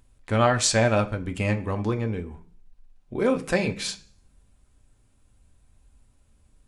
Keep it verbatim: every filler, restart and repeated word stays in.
Gunnar sat up and began grumbling anew. "Well, thanks."